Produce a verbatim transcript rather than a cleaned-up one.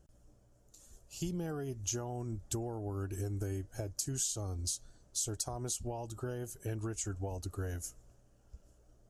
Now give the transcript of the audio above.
He married Joan Dorward and they had two sons, Sir Thomas Waldegrave and Richard Waldegrave.